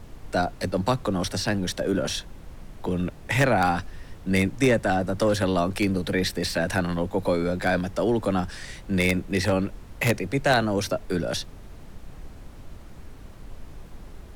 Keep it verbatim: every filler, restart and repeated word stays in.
että, että on pakko nousta sängystä ylös, kun herää, niin tietää, että toisella on kintut ristissä, että hän on ollut koko yön käymättä ulkona, niin, niin se on heti pitää nousta ylös.